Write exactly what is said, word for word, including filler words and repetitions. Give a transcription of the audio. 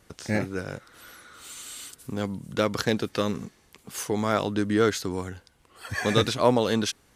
Dat, ja. dat, uh, nou, daar begint het dan voor mij al dubieus te worden. Want dat is allemaal in de